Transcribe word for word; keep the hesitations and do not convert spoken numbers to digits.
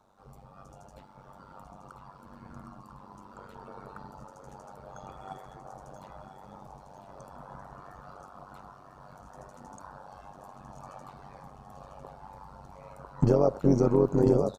जब आपकी ज़रूरत नहीं हो